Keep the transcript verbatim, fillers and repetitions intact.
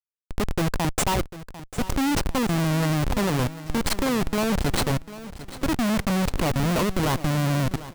Overlapping